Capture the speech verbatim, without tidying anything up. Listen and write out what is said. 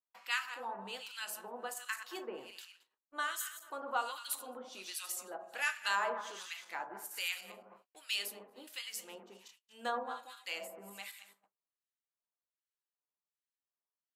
ficar com aumento nas bombas aqui dentro. Mas, quando o valor dos combustíveis oscila para baixo no mercado externo, o mesmo, infelizmente, não acontece no mercado